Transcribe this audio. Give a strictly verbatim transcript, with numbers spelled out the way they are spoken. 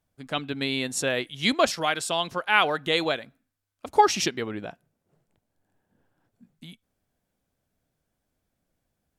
can come to me and say, you must write a song for our gay wedding. Of course you shouldn't be able to do that.